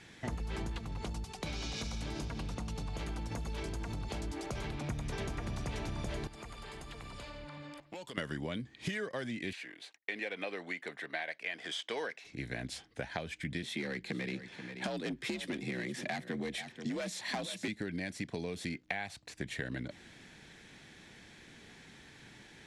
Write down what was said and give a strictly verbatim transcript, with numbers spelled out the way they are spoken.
Welcome, everyone. Here are the issues. In yet another week of dramatic and historic events, the House Judiciary Committee held impeachment hearings, after which U S House Speaker Nancy Pelosi asked the chairman